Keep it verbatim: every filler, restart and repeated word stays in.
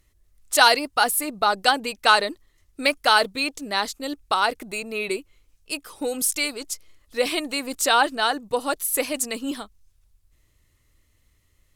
ਚਾਰੇ ਪਾਸੇ ਬਾਘਾਂ ਦੇ ਕਾਰਨ, ਮੈਂ ਕਾਰਬੇਟ ਨੈਸ਼ਨਲ ਪਾਰਕ ਦੇ ਨੇੜੇ ਇੱਕ ਹੋਮਸਟੇ ਵਿੱਚ ਰਹਿਣ ਦੇ ਵਿਚਾਰ ਨਾਲ ਬਹੁਤ ਸਹਿਜ ਨਹੀਂ ਹਾਂ।